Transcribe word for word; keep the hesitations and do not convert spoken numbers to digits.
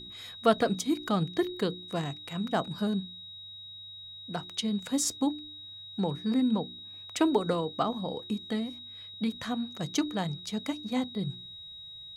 và thậm chí còn tích cực và cảm động hơn. Đọc trên Facebook, một linh mục trong bộ đồ bảo hộ y tế đi thăm và chúc lành cho các gia đình.